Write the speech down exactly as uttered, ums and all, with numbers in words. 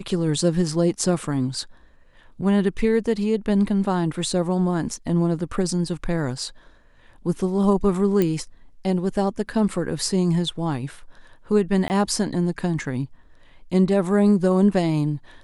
particulars of his late sufferings. When it appeared that he had been confined for several months in one of the prisons of Paris, with little hope of release and without the comfort of seeing his wife, who had been absent in the country, endeavoring, though in vain,